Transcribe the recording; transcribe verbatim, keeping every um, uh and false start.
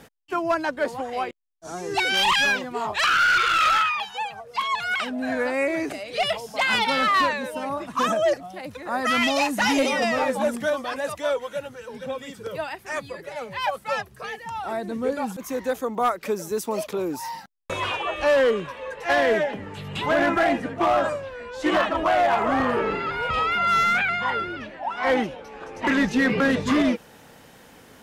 The one that goes for white. Yeah! Anyways, okay. You shut I'm gonna check this out. Alright, the most yes, let's go, man. Let's go. We're gonna, we're gonna leave them. Yo, F M, you go. F M, cut off. Alright, the most to a different bar because this one's closed. Hey, hey, when it rains it pours, she like the way I rule. Hey, Billie Jean, Billie Jean.